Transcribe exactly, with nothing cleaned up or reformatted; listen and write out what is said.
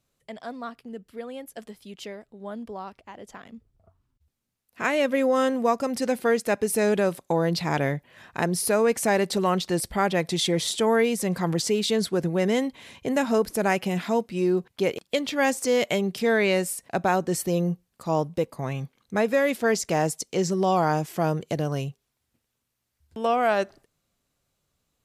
and unlocking the brilliance of the future one block at a time. Hi everyone, welcome to the first episode of Orange Hatter. I'm so excited to launch this project to share stories and conversations with women in the hopes that I can help you get interested and curious about this thing called Bitcoin. My very first guest is Laura from Italy. Laura,